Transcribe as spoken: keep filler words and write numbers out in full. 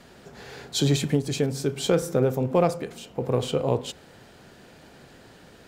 trzydzieści pięć tysięcy przez telefon po raz pierwszy. Poproszę o